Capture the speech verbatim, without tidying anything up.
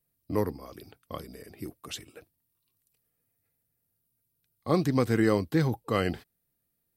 normaalin aineen hiukkasille. Antimateria on tehokkain